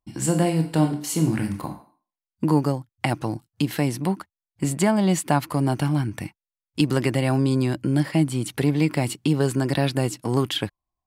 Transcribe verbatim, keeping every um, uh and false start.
задают тон всему рынку. Google, Apple и Facebook сделали ставку на таланты. И благодаря умению находить, привлекать и вознаграждать лучших